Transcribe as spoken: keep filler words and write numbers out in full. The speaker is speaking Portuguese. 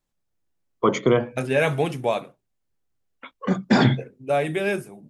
Pode crer. Mas ele era bom de bola. Daí, beleza.